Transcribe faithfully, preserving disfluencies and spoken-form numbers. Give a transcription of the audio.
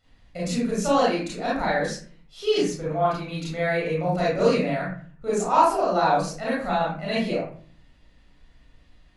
And to consolidate two empires, he's been wanting me to marry a multi-billionaire who is also a louse and a crumb and a heel.